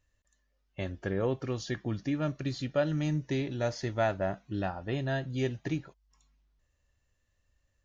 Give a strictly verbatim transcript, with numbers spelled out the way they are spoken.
Entre otros se cultivan principalmente la cebada, la avena y el trigo.